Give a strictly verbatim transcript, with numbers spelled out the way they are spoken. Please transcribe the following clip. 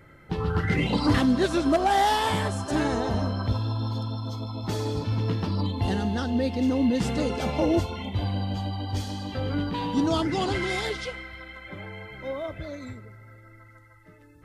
And this is my last time, and I'm not making no mistake. I hope you know I'm gonna miss you. Oh, baby.